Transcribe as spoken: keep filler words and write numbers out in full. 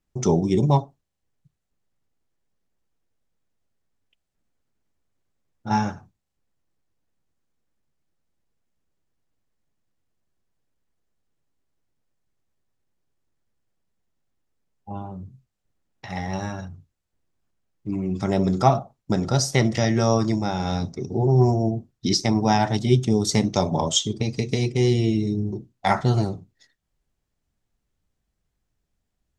trụ gì đúng không? À, à, à ừ, phần này mình có mình có xem trailer nhưng mà kiểu chỉ xem qua thôi chứ chưa xem toàn bộ cái cái cái cái cái arc đó thôi.